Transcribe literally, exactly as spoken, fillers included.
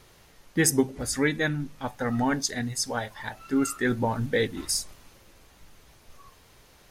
This book was written after Monge and his wife had two stillborn babies.